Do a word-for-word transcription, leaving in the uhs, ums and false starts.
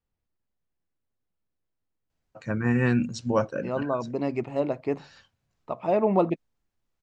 كمان اسبوع تقريبا يلا هنزل. ربنا يجيبها لك كده. طب حلو، امال